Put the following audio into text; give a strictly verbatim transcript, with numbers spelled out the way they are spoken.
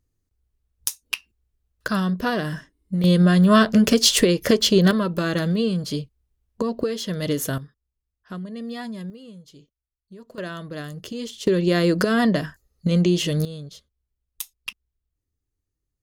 Kampala neemanywa nk'ekicweka ekiine amabaara maingi g'okweshemerezamu hamwe n'emyanya mingi y'okurambura nk'eishukiro rya Uganda n'endiijo nyingi.